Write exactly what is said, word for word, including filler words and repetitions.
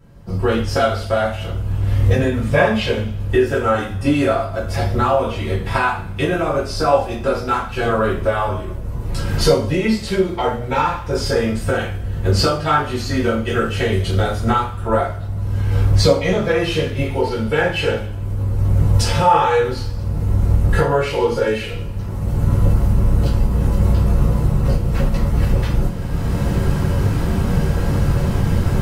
Great satisfaction. An invention is an idea, a technology, a patent. In and of itself, it does not generate value. So these two are not the same thing. And sometimes you see them interchange, and that's not correct. So innovation equals invention times commercialization.